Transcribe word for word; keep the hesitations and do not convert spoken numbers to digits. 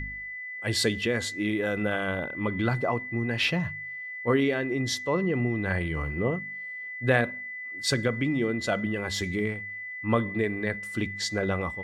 I suggest uh, na mag-log out muna siya or i-uninstall niya muna yon, no? That sa gabing yon, sabi niya nga, sige, magne-Netflix na lang ako.